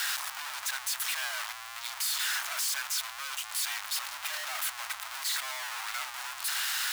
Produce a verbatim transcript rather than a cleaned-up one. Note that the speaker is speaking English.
real attentive care and needs that sense of emergency. So you get that from like a police car or an ambulance.